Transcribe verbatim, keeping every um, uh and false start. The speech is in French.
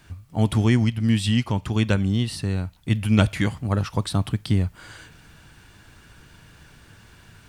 Entouré, oui, de musique, entouré d'amis c'est... et de nature. Voilà, je crois que c'est un truc qui est...